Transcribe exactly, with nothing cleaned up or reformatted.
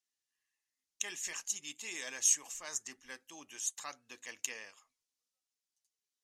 Quelle fertilité à la surface des plateaux de strates de calcaire!